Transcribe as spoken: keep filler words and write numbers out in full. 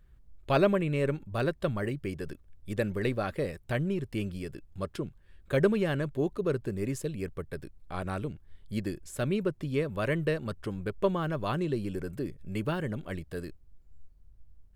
பல மணி நேரம் பலத்த மழை பெய்தது, இதன் விளைவாக தண்ணீர் தேங்கியது மற்றும் கடுமையான போக்குவரத்து நெரிசல் ஏற்பட்டது, ஆனாலும் இது சமீபத்திய வறண்ட மற்றும் வெப்பமான வானிலையிலிருந்து நிவாரணம் அளித்தது.